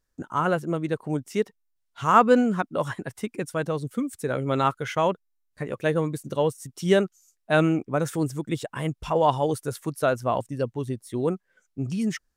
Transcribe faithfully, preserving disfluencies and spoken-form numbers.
ALAS immer wieder kommuniziert haben. Hatten auch einen Artikel zweitausendfünfzehn, da habe ich mal nachgeschaut, kann ich auch gleich noch ein bisschen draus zitieren, ähm, weil das für uns wirklich ein Powerhouse des Futsals war auf dieser Position. In diesem